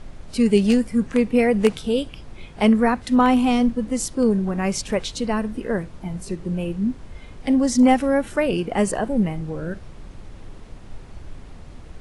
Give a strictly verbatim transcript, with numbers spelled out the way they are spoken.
To the youth who prepared the cake, and wrapped my hand with the spoon when I stretched it out of the earth, answered the maiden, and was never afraid as other men were.